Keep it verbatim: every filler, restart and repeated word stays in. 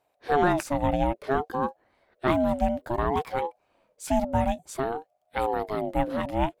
ᱦᱟᱢᱟᱞ ᱥᱟᱜᱟᱲᱤᱭᱟᱹ ᱴᱷᱟᱶ ᱠᱚ ᱟᱭᱢᱟ ᱫᱤᱱ ᱠᱚᱨᱟᱣ ᱞᱮᱠᱷᱟᱱ ᱥᱤᱨ ᱵᱟᱹᱲᱤᱡ ᱥᱟᱶ ᱟᱭᱢᱟ ᱜᱟᱱ ᱵᱮᱵᱷᱟᱨ ᱨᱮ